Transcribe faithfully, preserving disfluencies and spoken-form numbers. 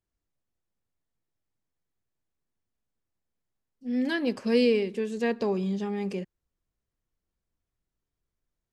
嗯，那你可以就是在抖音上面给。